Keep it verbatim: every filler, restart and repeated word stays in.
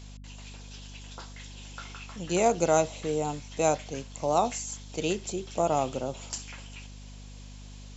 география пятый класс третий параграф